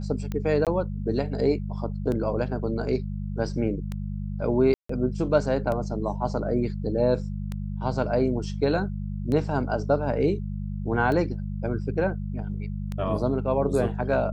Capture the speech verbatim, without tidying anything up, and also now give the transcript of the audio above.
بيحصل بشكل فعلي دوت باللي احنا ايه مخططين له او اللي احنا كنا ايه راسمينه. وبنشوف بقى ساعتها مثلا لو حصل اي اختلاف، حصل اي مشكله، نفهم اسبابها ايه ونعالجها. فاهم الفكره؟ يعني نظام اه الرقابه برضو يعني بالظبط. حاجه